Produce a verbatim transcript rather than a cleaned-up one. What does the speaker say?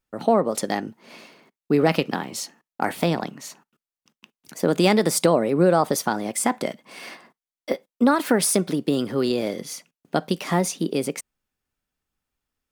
horrible to them, we recognize our failings. So at the end of the story, Rudolph is finally accepted. Not for simply being who he is, but because he is accepted.